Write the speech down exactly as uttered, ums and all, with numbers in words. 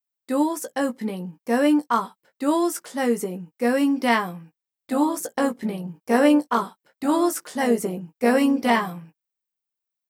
Doors opening, going up. Doors closing, going down. Doors opening, going up. Doors closing, going down.